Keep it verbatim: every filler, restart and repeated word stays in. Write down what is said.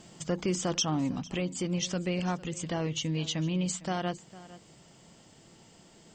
stati sa članovima predsjedništva B iH, predsjedavajućim vijeća ministara,